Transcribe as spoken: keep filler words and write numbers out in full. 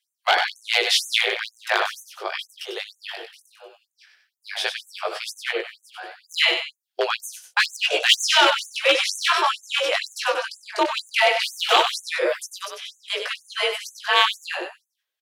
Maar die hele sfeer van die tafel is wel echt gelegenheid om zo ook gisteren om het uit te vonden. Ja, weet je, het kan gewoon niet echt zo dat het toch kijken wat er gebeurt. Want je kunt het even vragen.